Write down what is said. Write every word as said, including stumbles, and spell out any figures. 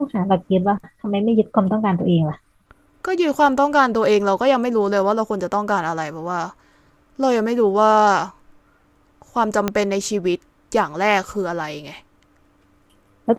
ต้องหาหลักเกณฑ์ว่าทำไมไม่ยึดความต้องการตัวเองล่ะก็ยึดความต้องการตัวเองเราก็ยังไม่รู้เลยว่าเราควรจะต้องการอะไรเพราะว่าเรายังไม่รู้ว่าความจำเป็นในชีวิตอย่างแรกคืออะไรไงแล้ว